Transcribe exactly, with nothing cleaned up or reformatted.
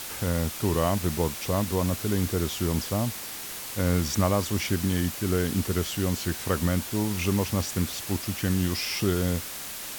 tura wyborcza była na tyle interesująca, znalazło się w niej tyle interesujących fragmentów, że można z tym współczuciem już